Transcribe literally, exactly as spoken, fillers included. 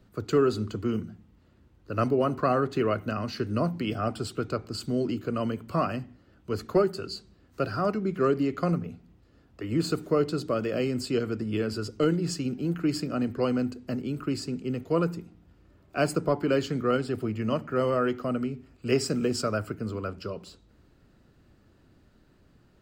for tourism to boom. The number one priority right now should not be how to split up the small economic pie with quotas, but how do we grow the economy? The use of quotas by the A N C over the years has only seen increasing unemployment and increasing inequality. As the population grows, if we do not grow our economy, less and less South Africans will have jobs.